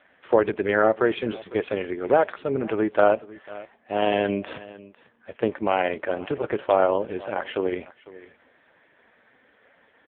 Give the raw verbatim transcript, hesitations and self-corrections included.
before I did the mirror operation, just in case I need to go back, so I'm going to delete that. And I think my gun duplicate file is actually